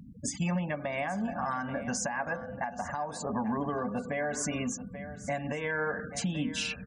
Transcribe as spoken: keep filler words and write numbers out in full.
was healing a man on the Sabbath at the house of a ruler of the Pharisees, and there teach